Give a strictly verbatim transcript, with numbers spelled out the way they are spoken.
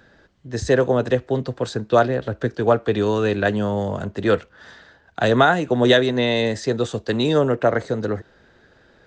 de cero coma tres puntos porcentuales respecto al igual periodo del año anterior. Además, y como ya viene siendo sostenido en nuestra región de los